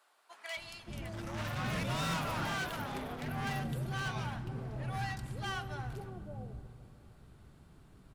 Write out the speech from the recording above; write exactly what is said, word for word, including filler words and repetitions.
Україні! Героям слава! Героям слава!